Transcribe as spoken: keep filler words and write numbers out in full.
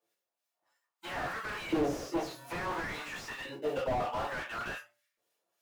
Yeah, everybody is, is very, very interested in, in the bottom line right now, and